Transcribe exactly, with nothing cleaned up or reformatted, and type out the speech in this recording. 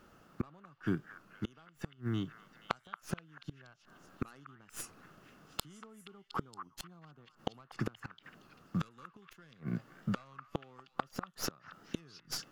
まもなくにばん線に浅草行きが参ります。黄色いブロックの内側でお待ちください。The local train bound for Asakusa is